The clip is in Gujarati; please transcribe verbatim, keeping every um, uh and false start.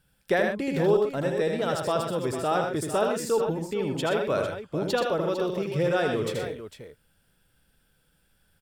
કેમ્પ્ટી ધોધ અને તેની આસપાસનો વિસ્તાર પિસ્તાલીસો ફૂટની ઊંચાઈ પર ઊંચા પર્વતોથી ઘેરાયેલો છે.